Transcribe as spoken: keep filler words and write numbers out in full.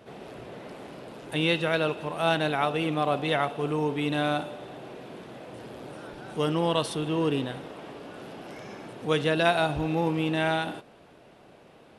أن يجعل القرآن العظيم ربيع قلوبنا ونور صدورنا وجلاء همومنا